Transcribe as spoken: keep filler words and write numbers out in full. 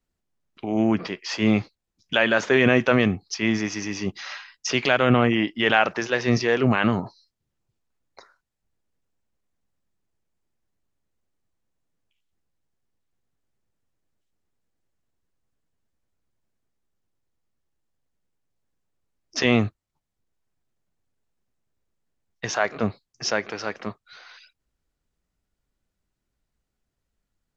Uy, que sí, la hilaste bien ahí también. Sí, sí, sí, sí, sí. Sí, claro, no, y, y el arte es la esencia del humano. Sí, exacto, exacto, exacto.